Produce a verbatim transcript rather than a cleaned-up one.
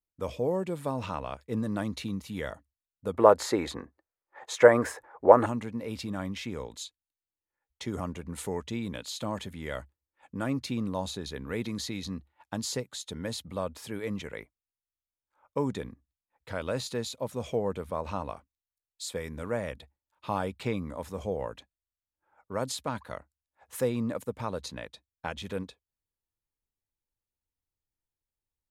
The Horde of Valhalla in the nineteenth year. The Blood Season. Strength one hundred eighty-nine shields. two hundred fourteen at start of year. nineteen losses in raiding season and six to miss blood through injury. Odin, Caelestis of the Horde of Valhalla. Svein the Red, High King of the Horde. Radspakar, Thane of the Palatinate, Adjutant.